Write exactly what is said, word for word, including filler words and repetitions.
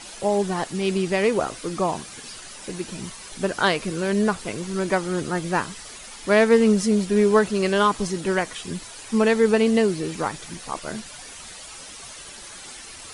"All that may be very well for Gaunters," said the king, "but I can learn nothing from a government like that, where everything seems to be working in an opposite direction from what everybody knows is right and proper."